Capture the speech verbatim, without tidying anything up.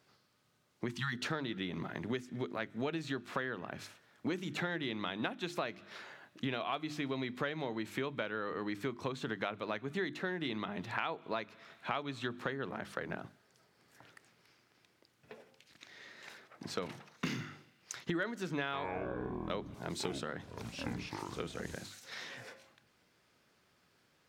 with your eternity in mind, with like, what is your prayer life? With eternity in mind, not just like, you know, obviously when we pray more, we feel better or we feel closer to God, but like with your eternity in mind, how, like, how is your prayer life right now? So he references now, oh, I'm so sorry. I'm so sorry. So sorry, guys.